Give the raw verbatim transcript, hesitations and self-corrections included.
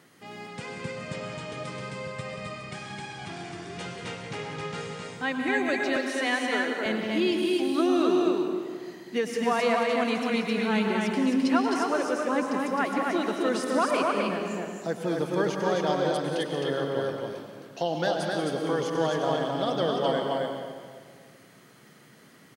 I'm here with Jim Sandberg, and he flew this Y F twenty-three behind us. Can you tell us what it was like to fly? You flew the first flight. I flew the first flight on this particular airplane. Paul Metz flew the first flight on another